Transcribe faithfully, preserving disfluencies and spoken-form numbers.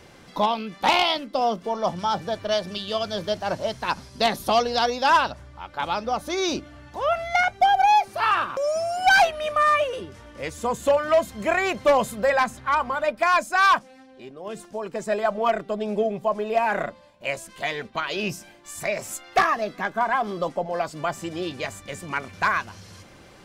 Contentos por los más de tres millones de tarjetas de solidaridad, acabando así con la pobreza. ¡Ay, mi mai! Esos son los gritos de las amas de casa. Y no es porque se le ha muerto ningún familiar, es que el país se está decacarando como las vacinillas esmaltadas.